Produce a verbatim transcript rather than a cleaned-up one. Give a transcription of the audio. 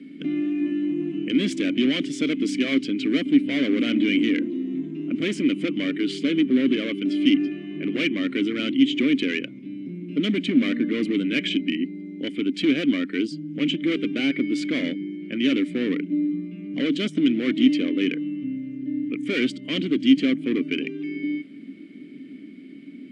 In this step, you'll want to set up the skeleton to roughly follow what I'm doing here. I'm placing the foot markers slightly below the elephant's feet, and white markers around each joint area. The number two marker goes where the neck should be, while for the two head markers, one should go at the back of the skull, and the other forward. I'll adjust them in more detail later. But first, onto the detailed photo fitting.